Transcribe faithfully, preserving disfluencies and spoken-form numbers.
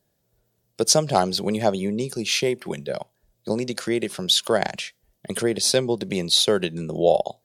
But sometimes when you have a uniquely shaped window, you'll need to create it from scratch and create a symbol to be inserted in the wall.